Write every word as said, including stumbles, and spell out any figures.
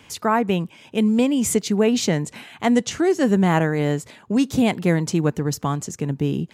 describing in many situations. And the truth of the matter is, we can't guarantee what the response is going to be.